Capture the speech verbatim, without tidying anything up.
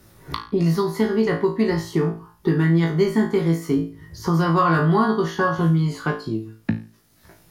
Ils ont servi la population de manière désintéressée, sans avoir la moindre charge administrative.